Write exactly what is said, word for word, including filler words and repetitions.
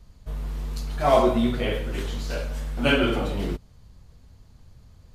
to come up with the U K F prediction set, and then we'll continue.